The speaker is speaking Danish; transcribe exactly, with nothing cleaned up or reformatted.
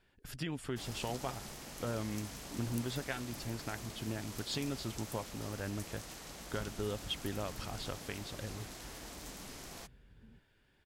fordi hun følte sig sårbar. Øhm, men hun vil så gerne lige tage en snak med turneringen på et senere tidspunkt for at finde ud af, hvordan man kan gøre det bedre for spillere og presse og fans og alle.